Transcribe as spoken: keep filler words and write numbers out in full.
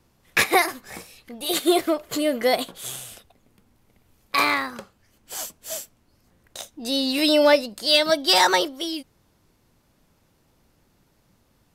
Do you feel good? Ow. Do you really want to gamma gamma my face?